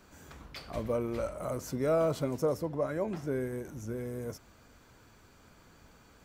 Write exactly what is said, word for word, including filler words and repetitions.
אבל הסוגיה שאני רוצה לעסוק בה היום זה, זה